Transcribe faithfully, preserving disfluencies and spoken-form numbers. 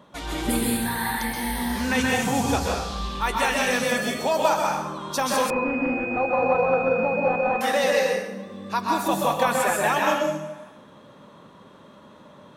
Naikumbuka ajali ya Bukoba, chanzo Nyerere hakufa kwa kansa ya damu.